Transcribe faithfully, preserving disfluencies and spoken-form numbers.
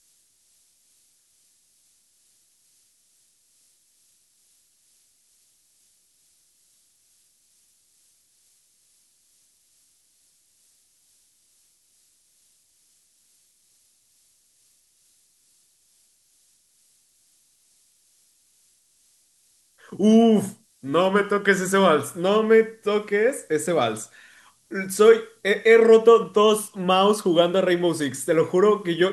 Uf, no me toques ese vals, no me toques ese vals. Soy, he, he roto dos mouse jugando a Rainbow Six. Te lo juro que yo